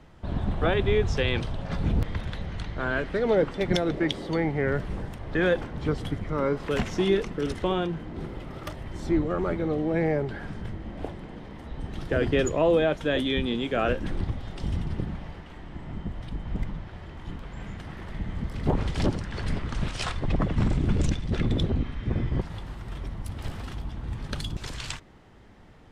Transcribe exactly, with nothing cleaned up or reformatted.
Right, dude? Same. Alright, I think I'm going to take another big swing here. Do it. Just because. Let's see it for the fun. Let's see, where am I going to land? Got to get all the way out to that union. You got it.